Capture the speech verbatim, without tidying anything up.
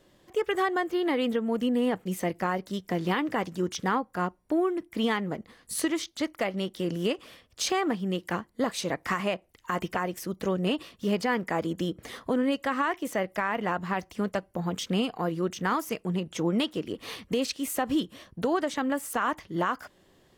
भारतीय प्रधानमंत्री नरेंद्र मोदी ने अपनी सरकार की कल्याणकारी योजनाओं का पूर्ण क्रियान्वयन सुनिश्चित करने के लिए छह महीने का लक्ष्य रखा है। आधिकारिक सूत्रों ने यह जानकारी दी। उन्होंने कहा कि सरकार लाभार्थियों तक पहुंचने और योजनाओं से उन्हें जोड़ने के लिए देश की सभी दो दशमलव सात लाख